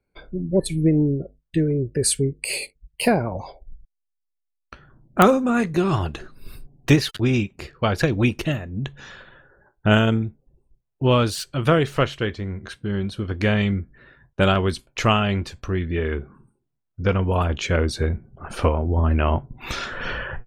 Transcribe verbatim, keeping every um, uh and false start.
what have you been doing this week, Cal? Oh my god. This week, well I say weekend, um, was a very frustrating experience with a game that I was trying to preview. I don't know why I chose it. I thought, why not?